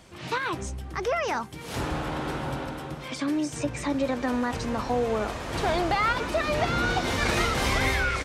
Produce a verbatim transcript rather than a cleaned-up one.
That's a Gharial. There's only six hundred of them left in the whole world. Turn back! Turn back!